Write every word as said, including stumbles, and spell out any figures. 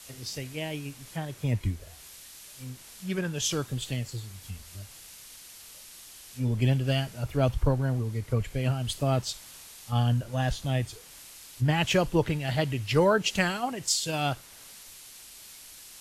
and to say, yeah, you, you kind of can't do that. I mean, even in the circumstances of the team. But we will get into that uh, throughout the program. We will get Coach Boeheim's thoughts on last night's matchup. Looking ahead to Georgetown, it's uh,